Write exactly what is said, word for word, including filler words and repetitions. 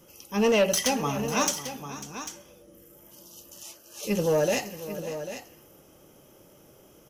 അങ്ങനെ എടുത്ത മാങ്ങ മാങ്ങ ഇതുപോലെ ഇതുപോലെ